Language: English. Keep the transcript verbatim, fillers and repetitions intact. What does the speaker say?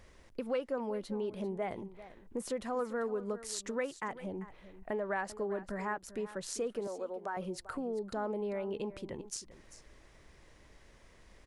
If Wakem were to meet him then, Mister Tulliver would look straight at him, and the rascal would perhaps be forsaken a little by his cool, domineering impudence.